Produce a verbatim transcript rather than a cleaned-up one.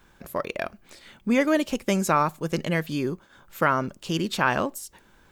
for you. We are going to kick things off with an interview from Katie Childs,